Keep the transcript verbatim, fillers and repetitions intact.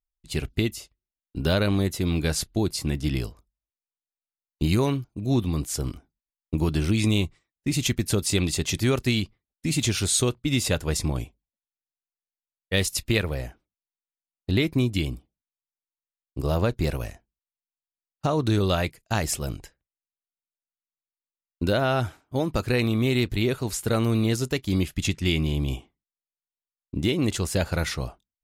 терпеть, даром этим Господь наделил. Йон Гудмундсен. Годы жизни тысяча пятьсот семьдесят четвёртый — тысяча шестьсот пятьдесят восьмой. Часть первая. Летний день. Глава первая. How do you like Iceland? Да, он, по крайней мере, приехал в страну не за такими впечатлениями. День начался хорошо.